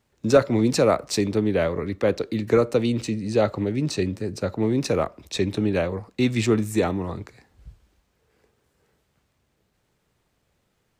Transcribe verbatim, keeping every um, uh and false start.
Giacomo vincerà centomila euro. Ripeto, il grattavinci di Giacomo è vincente, Giacomo vincerà centomila euro. E visualizziamolo anche.